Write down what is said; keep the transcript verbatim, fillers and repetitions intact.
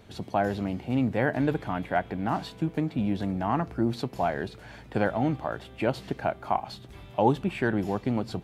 Suppliers maintaining their end of the contract and not stooping to using non-approved suppliers to their own parts just to cut costs. Always be sure to be working with suppliers